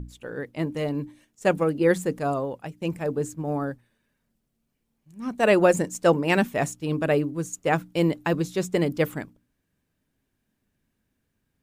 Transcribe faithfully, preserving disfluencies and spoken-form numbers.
pastor. And then several years ago, I think I was more, not that I wasn't still manifesting, but I was def- in, I was just in a different